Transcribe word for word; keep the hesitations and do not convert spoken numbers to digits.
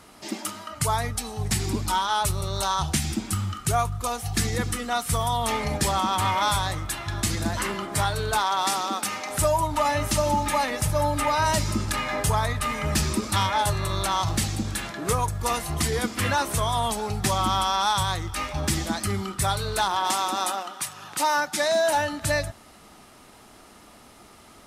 Why do you allow your escape in a song white, in a in color? Sound white, sound white, sound white. Why do you allow rock escape in a sound white, in a in color? I can't take